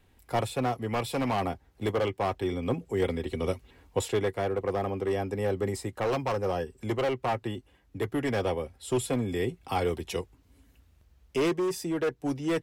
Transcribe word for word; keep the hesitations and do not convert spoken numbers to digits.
കർശന വിമർശനമാണ് ലിബറൽ പാർട്ടിയിൽ നിന്നും ഉയർന്നിരിക്കുന്നത്. ഓസ്ട്രേലിയക്കാരുടെ പ്രധാനമന്ത്രി ആന്റണി അൽബനീസി കള്ളം പറഞ്ഞതായി ലിബറൽ പാർട്ടി ഡെപ്യൂട്ടി നേതാവ് സൂസൻ ലേ ആരോപിച്ചു. എ ബി സിയുടെ പുതിയ